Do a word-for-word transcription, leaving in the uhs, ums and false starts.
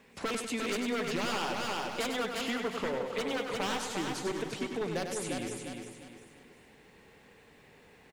placed you in your job, in your cubicle, in your classrooms with the people next to you.